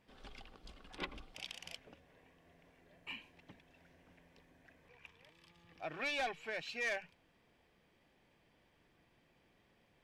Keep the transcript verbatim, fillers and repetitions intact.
A real fish here.